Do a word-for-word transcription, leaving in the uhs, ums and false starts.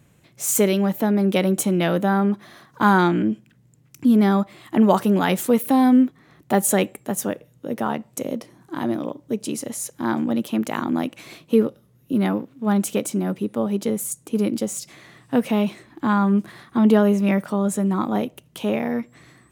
sitting with them and getting to know them, um, you know, and walking life with them. That's like, that's what God did. I mean, a little like Jesus, um, when he came down, like he, you know, wanted to get to know people. He just, he didn't just, okay, um, I'm gonna do all these miracles and not like care.